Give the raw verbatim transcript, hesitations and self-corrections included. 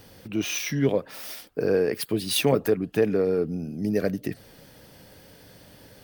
de sur, heu, exposition à telle ou telle, heu, minéralité.